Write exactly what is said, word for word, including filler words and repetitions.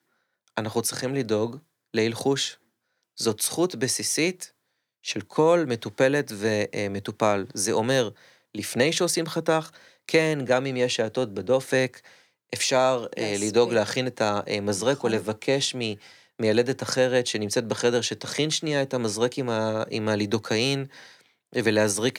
אנחנו צריכים לדאוג להלחוש. זאת זכות בסיסית של כל מטופלת ומטופל. זה אומר, לפני שעושים חתך, כן, גם אם יש שעתות בדופק, אפשר לדאוג להכין את המזרק, או לבקש מילדת אחרת שנמצאת בחדר, שתכין שנייה את המזרק עם הלידוקאין, ולהזריק